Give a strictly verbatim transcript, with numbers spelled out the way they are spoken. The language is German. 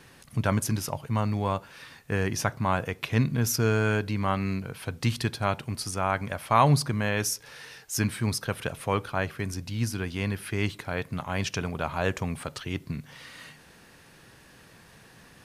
Und damit sind es auch immer nur, äh, ich sag mal, Erkenntnisse, die man verdichtet hat, um zu sagen, erfahrungsgemäß sind Führungskräfte erfolgreich, wenn sie diese oder jene Fähigkeiten, Einstellungen oder Haltungen vertreten.